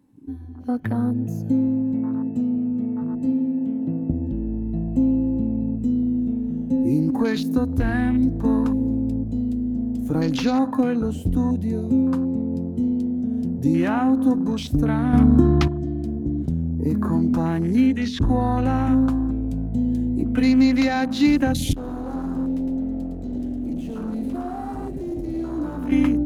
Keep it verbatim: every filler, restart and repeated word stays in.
Vakanz. In questo tempo, fra il gioco e lo studio, di autobus, tram e compagni di scuola, i primi viaggi da sola, i giorni veri di una vita.